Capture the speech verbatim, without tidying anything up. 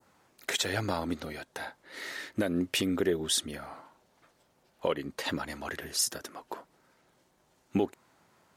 그제야 마음이 놓였다. 난 빙그레 웃으며 어린 태만의 머리를 쓰다듬었고 목